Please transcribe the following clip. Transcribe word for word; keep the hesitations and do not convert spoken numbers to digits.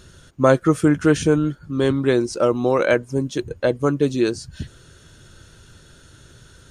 Microfiltration membranes are more advantageous